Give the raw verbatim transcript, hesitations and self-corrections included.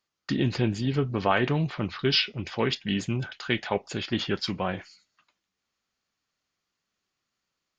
Die intensive Beweidung von Frisch- und Feuchtwiesen trägt hauptsächlich hierzu bei.